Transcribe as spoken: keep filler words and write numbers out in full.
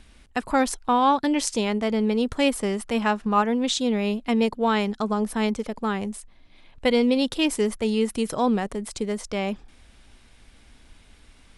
Of course, all understand that in many places they have modern machinery and make wine along scientific lines, but in many cases they use these old methods to this day.